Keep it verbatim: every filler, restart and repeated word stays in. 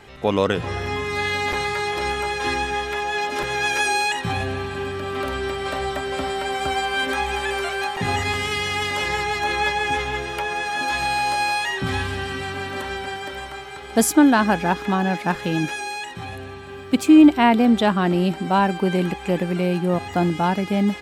colore. بسم الله الرحمن الرحیم. Bütün alem cihani bar gözellikleri bile yoktan bar eden